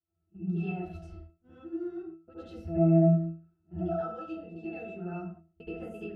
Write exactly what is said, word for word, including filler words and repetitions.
gift, which is fair. Yeah, well, you, you know you will, because